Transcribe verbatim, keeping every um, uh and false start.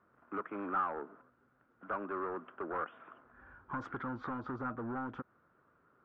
Looking now down the road to worse. Hospital sources at the Walter